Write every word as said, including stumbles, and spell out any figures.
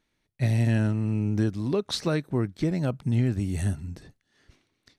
And it looks like we're getting up near the end.